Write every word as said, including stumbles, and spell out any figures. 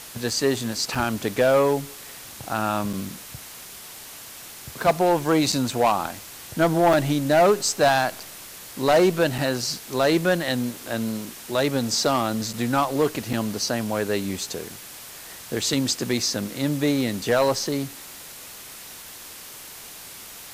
the decision it's time to go. Um, a couple of reasons why. Number one, he notes that Laban has Laban and, and Laban's sons do not look at him the same way they used to. There seems to be some envy and jealousy.